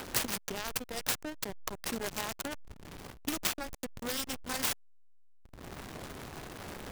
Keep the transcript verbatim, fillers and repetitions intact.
gadget expert and computer hacker, looks like the brainy person